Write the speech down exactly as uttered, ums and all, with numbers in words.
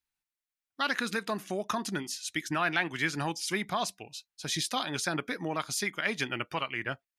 Radeka's lived on four continents, speaks nine languages and holds three passports, so she's starting to sound a bit more like a secret agent than a product leader.